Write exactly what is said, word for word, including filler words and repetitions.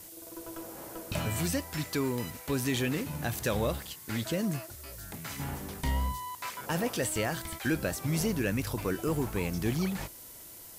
Vous êtes plutôt pause déjeuner, after work, week-end? Avec la Seart, le pass musée de la métropole européenne de Lille,